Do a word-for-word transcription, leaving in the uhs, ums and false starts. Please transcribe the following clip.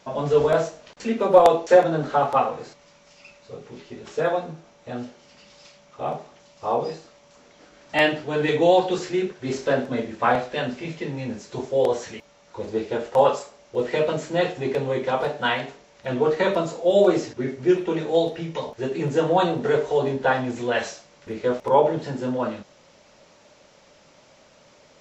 on the west, sleep about seven and a half hours. So I put here seven and a half hours. And when they go to sleep, we spend maybe five, ten, fifteen minutes to fall asleep. Because they have thoughts. What happens next, they can wake up at night. And what happens always with virtually all people, that in the morning breath holding time is less. They have problems in the morning.